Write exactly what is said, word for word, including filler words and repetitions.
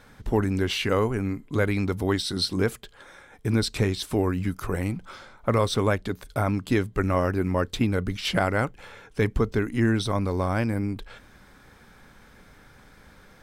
supporting this show and letting the voices lift, in this case for Ukraine. I'd also like to um, give Bernard and Martina a big shout out. They put their ears on the line, and